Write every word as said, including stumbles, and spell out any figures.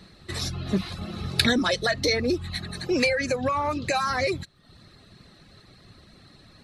I might let Danny marry the wrong guy.